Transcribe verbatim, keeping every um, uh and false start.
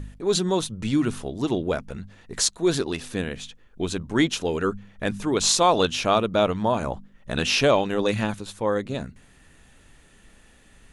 It was a most beautiful little weapon, exquisitely finished. It was a breech loader and threw a solid shot about a mile, and a shell nearly half as far again.